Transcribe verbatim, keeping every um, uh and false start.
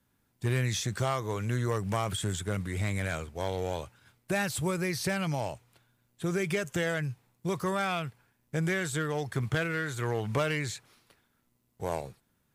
that any Chicago and New York mobsters are going to be hanging out at Walla Walla. That's where they sent them all. So they get there and look around, and there's their old competitors, their old buddies. Well,